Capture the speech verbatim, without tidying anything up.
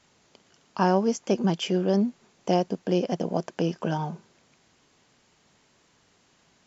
I always take my children there to play at the water playground